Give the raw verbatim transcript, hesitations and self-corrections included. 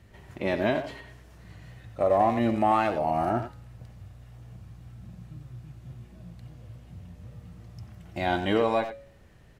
in it. Got all new Mylar. And new elect